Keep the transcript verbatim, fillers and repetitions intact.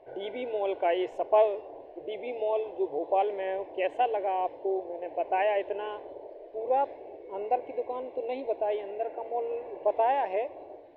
DB mall का ये सफल डीबी मॉल जो भोपाल में है कैसा लगा आपको? मैंने बताया इतना, पूरा अंदर की दुकान तो नहीं बताई, अंदर का मॉल बताया है